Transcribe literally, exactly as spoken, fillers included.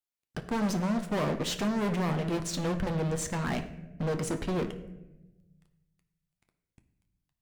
The forms of all four were strongly drawn against an opening in the sky, and they disappeared.